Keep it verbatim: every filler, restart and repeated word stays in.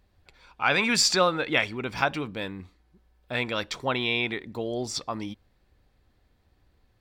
I think he was still in the, yeah, he would have had to have been, I think, like twenty-eight goals on the